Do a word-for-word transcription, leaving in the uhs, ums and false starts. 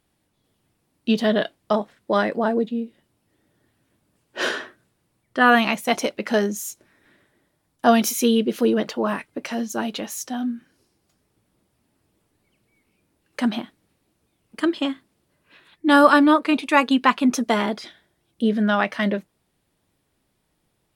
You turn it off. Why Why would you? Darling, I set it because I wanted to see you before you went to work, because I just, um... Come here. Come here. No, I'm not going to drag you back into bed, even though I kind of